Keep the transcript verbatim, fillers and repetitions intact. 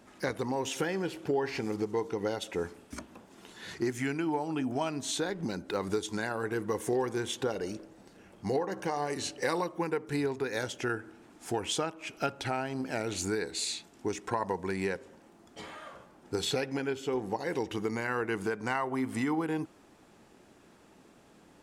at the most famous portion of the book of Esther, if you knew only one segment of this narrative before this study, Mordecai's eloquent appeal to Esther for such a time as this was probably it. The segment is so vital to the narrative that now we view it in